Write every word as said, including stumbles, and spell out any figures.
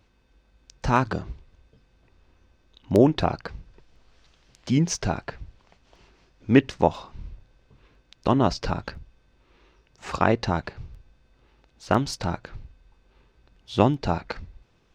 Tage: Montag, Dienstag, Mittwoch, Donnerstag, Freitag, Samstag, Sonntag,